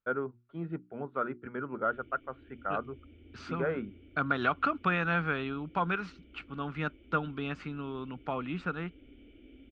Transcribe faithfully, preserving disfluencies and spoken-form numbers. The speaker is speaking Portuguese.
quinze pontos ali, primeiro lugar, já tá classificado. São... aí. É a melhor campanha, né, velho? O Palmeiras, tipo, não vinha tão bem assim no, no Paulista, né?